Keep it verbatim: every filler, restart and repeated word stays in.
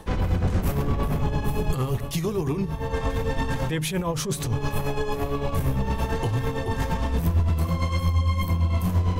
কি হলো অরুণ? দেবসেনা অসুস্থ।